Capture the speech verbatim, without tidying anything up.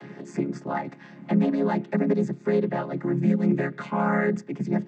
it seems like. And maybe like everybody's afraid about like revealing their cards because you have